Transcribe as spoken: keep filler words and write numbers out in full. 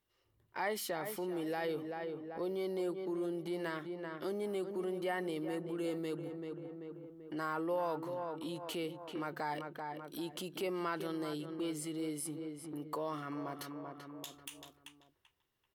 Aisha Funmilayo, onye na-ekwuru ndị a na-emegburu emegbu na-alụ ọgụ ike maka ikike mmadụ na ikpe ziri ezi nke ọha mmadụ.